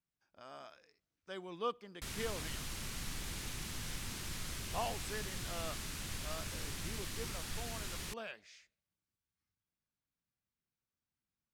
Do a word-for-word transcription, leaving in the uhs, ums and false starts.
Uh, they were looking to kill him. Paul said in, uh, uh, he was given a thorn in the flesh.